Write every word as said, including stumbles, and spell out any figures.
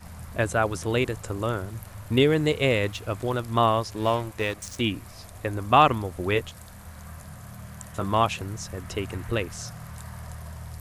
as I was later to learn, nearing the edge of one of Mars' long-dead seas, in the bottom of which the Martians had taken place.